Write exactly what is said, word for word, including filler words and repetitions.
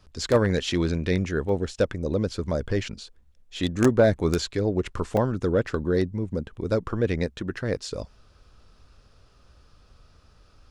Discovering that she was in danger of overstepping the limits of my patience, she drew back with a skill which performed the retrograde movement without permitting it to betray itself.